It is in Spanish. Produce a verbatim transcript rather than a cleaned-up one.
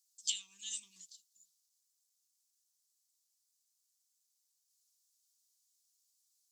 llevaban a la mamá chica.